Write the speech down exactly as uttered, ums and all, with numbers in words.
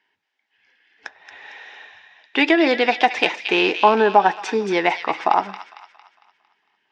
Du är gravid i vecka trettio och har nu bara tio veckor kvar.